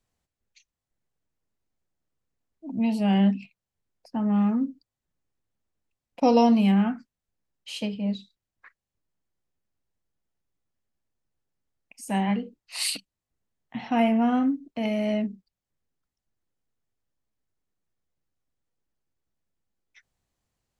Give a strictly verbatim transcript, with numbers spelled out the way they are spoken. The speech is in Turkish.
Güzel. Tamam. Polonya. Şehir. Güzel. Hayvan. E,